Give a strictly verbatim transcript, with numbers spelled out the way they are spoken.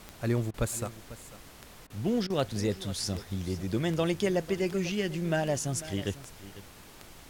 Allez, on vous passe ça. Bonjour à toutes et à tous. Il est des domaines dans lesquels la pédagogie a du mal à s'inscrire.